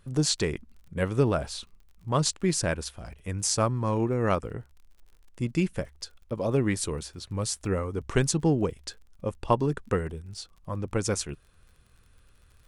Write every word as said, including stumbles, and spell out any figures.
The state, nevertheless, must be satisfied in some mode or other. The defect of other resources must throw the principal weight of public burdens on the possessor.